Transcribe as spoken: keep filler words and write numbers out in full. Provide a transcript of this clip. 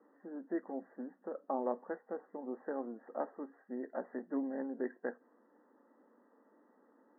L'activité consiste en la prestation de services associés à ces domaines d'expertise.